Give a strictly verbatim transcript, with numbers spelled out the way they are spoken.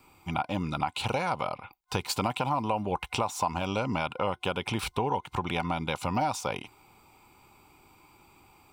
ämnena kräver. Texterna kan handla om vårt klassamhälle med ökade klyftor och problemen det för med sig.